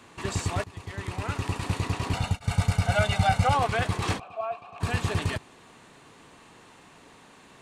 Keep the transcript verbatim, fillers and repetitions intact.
Just select the gear you want, and then when you let go of it, apply tension again.